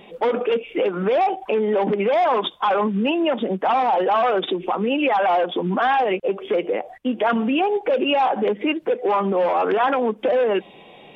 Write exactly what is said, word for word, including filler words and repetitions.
porque se ve en los videos a los niños sentados al lado de su familia, al lado de sus madres, etcétera. Y también quería decirte, cuando hablaron ustedes del